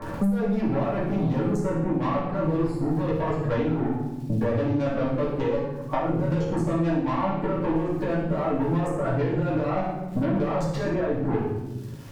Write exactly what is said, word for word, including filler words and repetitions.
ಹೊಸದಾಗಿ ವಾರಕ್ಕೆ ಎರಡು ಸರ್ತಿ ಮಾತ್ರ ಬರೋ ಸೂಪರ್ ಫಾಸ್ಟ್ ರೈಲು ದೆಹಲಿನ ತಲುಪಕ್ಕೆ ಅರ್ಧದಷ್ಟು ಸಮಯ ಮಾತ್ರ ತಗೊಳುತ್ತೆ ಅಂತ ಗುಮಾಸ್ತ ಹೇಳಿದಾಗ ನಂಗೆ ಆಶ್ಚರ್ಯ ಆಯ್ತು.